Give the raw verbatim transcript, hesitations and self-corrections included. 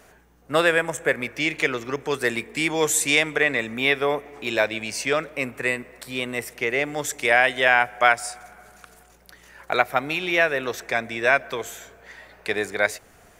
No debemos permitir que los grupos delictivos siembren el miedo y la división entre quienes queremos que haya paz. A la familia de los candidatos que desgraciadamente